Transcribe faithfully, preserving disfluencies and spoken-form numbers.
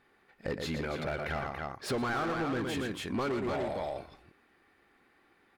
at gmail dot com. So my honorable mention, Moneyball.